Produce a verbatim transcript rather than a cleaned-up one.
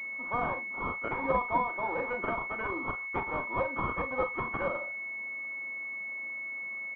Time. The New York Arsenal isn't just the news. It's a glimpse into the future.